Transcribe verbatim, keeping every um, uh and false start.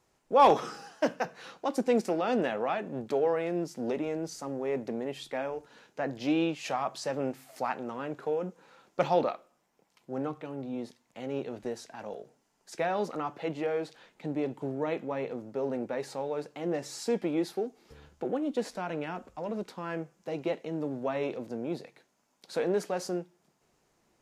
Whoa! Lots of things to learn there, right? Dorians, Lydians, some weird diminished scale, that G sharp seven flat nine chord. But hold up, we're not going to use any of this at all. Scales and arpeggios can be a great way of building bass solos, and they're super useful, but when you're just starting out, a lot of the time they get in the way of the music. So in this lesson,